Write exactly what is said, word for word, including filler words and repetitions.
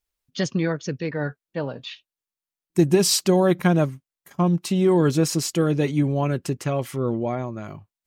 just New York's a bigger village. Did this story kind of come to you, or is this a story that you wanted to tell for a while now?